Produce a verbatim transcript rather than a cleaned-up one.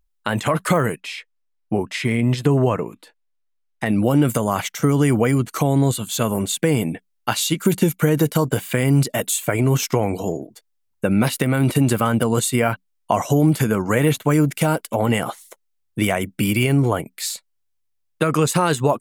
and her courage will change the world. In one of the last truly wild corners of southern Spain, a secretive predator defends its final stronghold. The misty mountains of Andalusia are home to the rarest wildcat on Earth, the Iberian lynx. Douglas has worked